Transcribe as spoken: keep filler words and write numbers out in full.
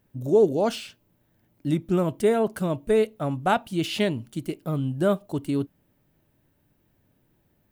gros roche, li plantel campé en bas pied chêne qui était en dedans côté